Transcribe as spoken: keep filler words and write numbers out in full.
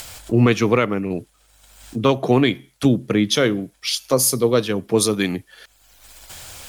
u međuvremenu, dok oni tu pričaju šta se događa u pozadini.